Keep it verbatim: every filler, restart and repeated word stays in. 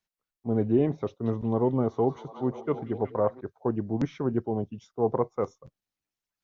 Мы надеемся, что международное сообщество учтет эти поправки в ходе будущего дипломатического процесса.